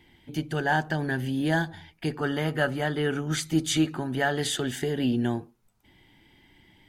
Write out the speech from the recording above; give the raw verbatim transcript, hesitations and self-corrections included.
intitolata una via che collega viale Rustici con viale Solferino.